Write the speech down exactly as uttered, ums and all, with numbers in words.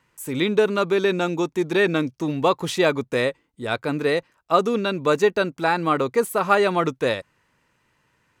ಸಿಲಿಂಡರ್ನ ಬೆಲೆ ನಂಗೊತ್ತಿದ್ರೆ ನಂಗ್ ತುಂಬಾ ಖುಷಿ ಆಗುತ್ತೆ, ಯಾಕಂದ್ರೆ ಅದು ನನ್ ಬಜೆಟ್ ಅನ್ ಪ್ಲಾನ್ ಮಾಡೋಕೆ ಸಹಾಯ ಮಾಡುತ್ತೆ.